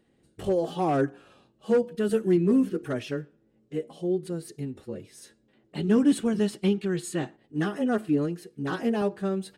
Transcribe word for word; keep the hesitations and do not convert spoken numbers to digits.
pull hard, hope doesn't remove the pressure, it holds us in place. And notice where this anchor is set. Not in our feelings, not in outcomes,